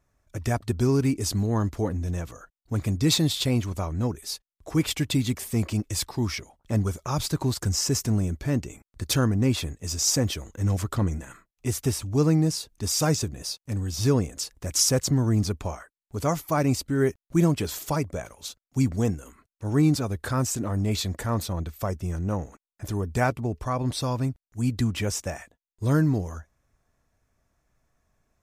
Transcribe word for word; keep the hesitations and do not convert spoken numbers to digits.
Adaptability is more important than ever. When conditions change without notice, quick strategic thinking is crucial. And with obstacles consistently impending, determination is essential in overcoming them. It's this willingness, decisiveness, and resilience that sets Marines apart. With our fighting spirit, we don't just fight battles, we win them. Marines are the constant our nation counts on to fight the unknown. And through adaptable problem solving, we do just that. Learn more